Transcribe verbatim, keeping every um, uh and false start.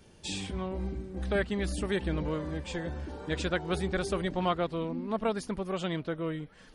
No, kto jakim jest człowiekiem, no bo jak się, jak się tak bezinteresownie pomaga, to naprawdę jestem pod wrażeniem tego i